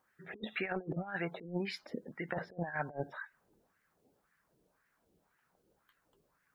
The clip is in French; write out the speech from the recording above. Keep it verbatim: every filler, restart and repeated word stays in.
De plus, Pierre Lebrun avait une liste des personnes à abattre.